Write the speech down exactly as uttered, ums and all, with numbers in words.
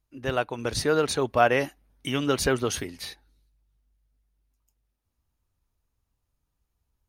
de la conversió del seu pare i un dels seus dos fills.